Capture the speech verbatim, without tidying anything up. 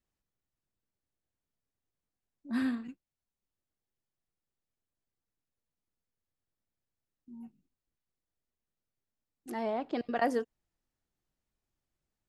É, aqui no Brasil.